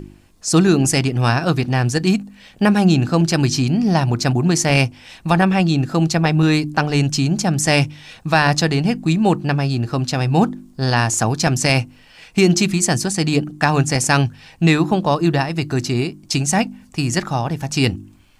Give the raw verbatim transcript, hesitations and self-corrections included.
Số lượng xe điện hóa ở Việt Nam rất ít, năm hai nghìn không trăm mười chín là một trăm bốn mươi xe, vào năm hai nghìn không trăm hai mươi tăng lên chín trăm xe và cho đến hết quý một năm hai nghìn không trăm hai mươi mốt là sáu trăm xe. Hiện chi phí sản xuất xe điện cao hơn xe xăng, nếu không có ưu đãi về cơ chế, chính sách thì rất khó để phát triển.